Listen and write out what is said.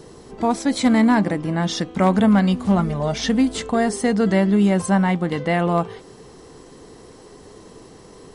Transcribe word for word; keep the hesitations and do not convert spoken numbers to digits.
posvećena je nagradi našeg programa Nikola Milošević, koja se dodeljuje za najbolje delo